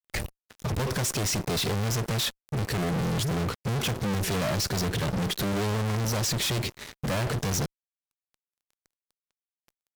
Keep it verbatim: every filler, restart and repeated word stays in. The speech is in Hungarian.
A podcast készítés élvezetes, de körülményes dolog. Nem csak mindenféle eszközökre, meg stúdióra van hozzá szükség, de elkötelezett